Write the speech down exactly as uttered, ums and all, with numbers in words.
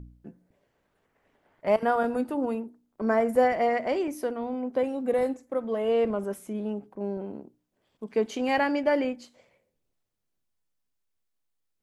É, não, é muito ruim. Mas é, é, é isso, eu não, não tenho grandes problemas, assim, com... O que eu tinha era amidalite.